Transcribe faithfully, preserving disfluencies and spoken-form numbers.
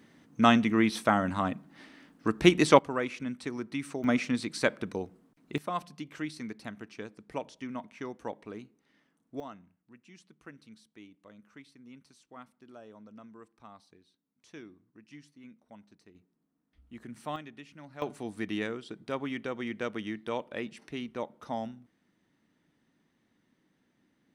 nine degrees Fahrenheit. Repeat this operation until the deformation is acceptable. If after decreasing the temperature the plots do not cure properly, one. Reduce the printing speed by increasing the interswath delay on the number of passes. two. Reduce the ink quantity. You can find additional helpful videos at w w w dot h p dot com.